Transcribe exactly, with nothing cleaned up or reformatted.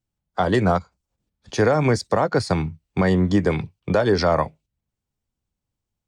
О линах. Вчера мы с Пракосом, моим гидом, дали жару.